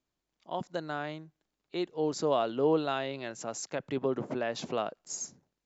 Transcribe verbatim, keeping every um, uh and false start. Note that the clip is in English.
Of the nine, eight also are low-lying and susceptible to flash floods.